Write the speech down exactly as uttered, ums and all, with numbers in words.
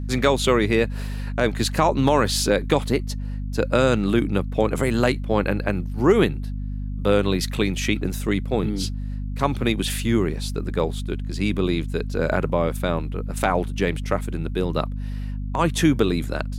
Goal story here, because um, Carlton Morris uh, got it to earn Luton a point, a very late point, and, and ruined Burnley's clean sheet and three points. Mm. Company was furious that the goal stood because he believed that uh, Adebayo found uh, fouled James Trafford in the build-up. I too believe that.